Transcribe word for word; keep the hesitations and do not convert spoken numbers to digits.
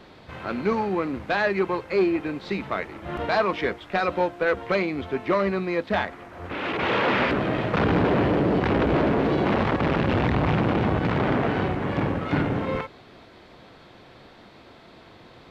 A new and valuable aid in sea fighting. Battleships catapult their planes to join in the attack.